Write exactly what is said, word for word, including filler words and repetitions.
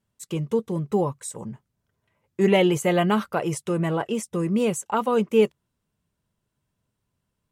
Skin tutun tuoksun. Ylellisellä nahkaistuimella istui mies avoin tie